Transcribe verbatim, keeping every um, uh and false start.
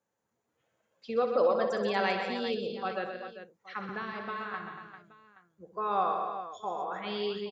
คิดว่าเผื่อว่ามันจะมีอะไรที่หนูพอจะทำได้บ้างหนูก็ขอให้